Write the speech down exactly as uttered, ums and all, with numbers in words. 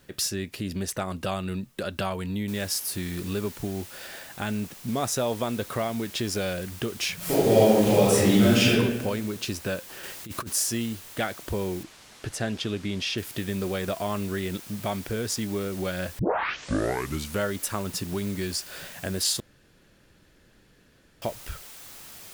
Leipzig, he's missed out on Darwin, Darwin Núñez to Liverpool, and Marcel van der Kraan, which is a Dutch football reporter. He mentioned a point, which is that he could see Gakpo potentially being shifted in the way that Henry and Van Persie were, where there's very talented wingers and there's some top